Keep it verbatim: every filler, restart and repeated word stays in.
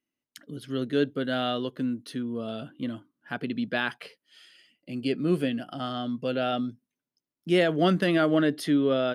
It was really good, but, uh, looking to, uh, you know, happy to be back and get moving. Um, but, um, yeah, one thing I wanted to, uh